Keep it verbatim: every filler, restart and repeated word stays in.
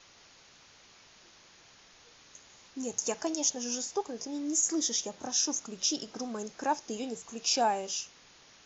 Нет, я, конечно же, жестока, но ты меня не слышишь. Я прошу, включи игру Майнкрафт, ты ее не включаешь.